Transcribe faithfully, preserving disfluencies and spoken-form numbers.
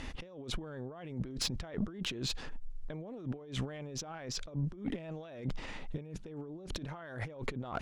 Hale was wearing riding boots and tight breeches, and one of the boys ran his eyes up boot and leg, and if they were lifted higher, Hale could not